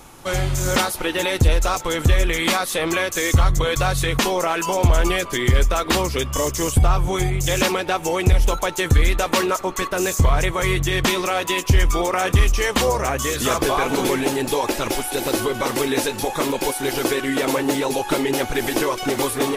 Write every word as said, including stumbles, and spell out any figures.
Распределить этапы в деле я семь лет, и как бы до сих пор альбома нет, и это гложет прочь уставы. Делим мы довольны, что по ТВ довольно упитанных варивает дебил. Ради чего, ради чего, ради забавы. Я теперь более не доктор, пусть этот выбор вылезет боком, но после же верю я, мания лока меня приведет не возле не